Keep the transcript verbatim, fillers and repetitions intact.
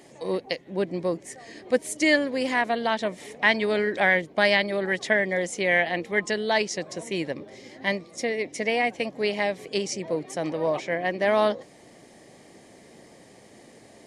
wooden booths. But still we have a lot of annual or biannual returners here, and we're delighted to see them. And to, today I think we have eighty boats on the water, and they're all